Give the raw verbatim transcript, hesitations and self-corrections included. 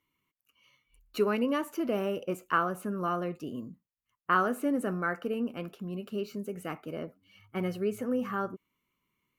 Joining us today is Allison Lawler-Dean. Allison is a marketing and communications executive and has recently held